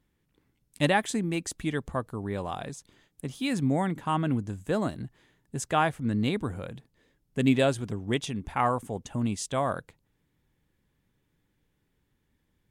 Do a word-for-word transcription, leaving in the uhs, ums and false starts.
It actually makes Peter Parker realize that he has more in common with the villain, this guy from the neighborhood, than he does with the rich and powerful Tony Stark.